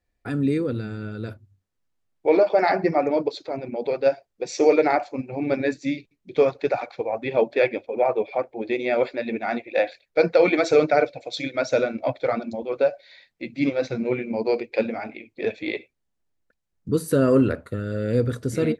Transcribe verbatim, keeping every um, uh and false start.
عامل ايه ولا لا؟ والله يا اخويا انا عندي معلومات بسيطه عن الموضوع ده، بس هو اللي انا عارفه ان هم الناس دي بتقعد تضحك في بعضيها وتعجب في بعض وحرب ودنيا، واحنا اللي بنعاني في الاخر. فانت قول لي مثلا لو انت عارف تفاصيل مثلا اكتر عن الموضوع ده، اديني مثلا، قول لي الموضوع بيتكلم عن ايه كده، في ايه. بص اقول لك، آه، هي باختصار يعني